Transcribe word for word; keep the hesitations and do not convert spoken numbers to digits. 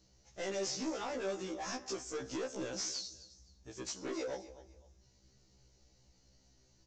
And as you and I know, the act of forgiveness, if it's real,